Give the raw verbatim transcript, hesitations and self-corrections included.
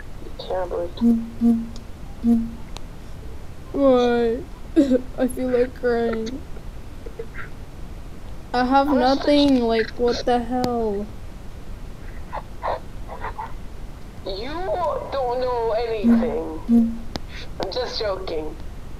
Terribly. Why? I feel like crying. I have nothing, like, what the hell? You don't know anything. I'm just joking.